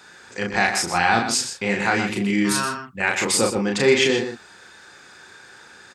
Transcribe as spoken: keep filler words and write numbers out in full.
impacts labs and how you can use natural supplementation